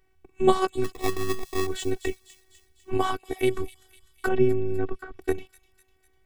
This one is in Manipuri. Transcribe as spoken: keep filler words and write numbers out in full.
ꯃꯍꯥꯛꯅ ꯄꯥꯝꯅꯕ ꯐꯥꯎꯕꯁꯨ ꯅꯠꯇꯦ, ꯃꯍꯥꯛꯅ ꯑꯩꯕꯨ ꯀꯔꯦꯝꯅꯕ ꯈꯛꯇꯅꯤ꯫